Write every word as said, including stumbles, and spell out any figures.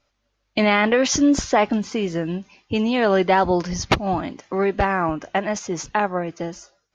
In Anderson's second season, he nearly doubled his point, rebound, and assist averages.